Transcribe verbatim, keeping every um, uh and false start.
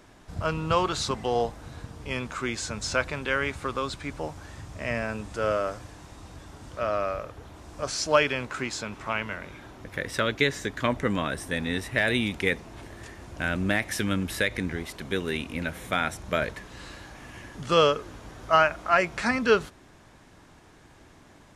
a noticeable increase in secondary for those people, and uh, uh, a slight increase in primary. Okay, so I guess the compromise then is, how do you get uh, maximum secondary stability in a fast boat? The I, I kind of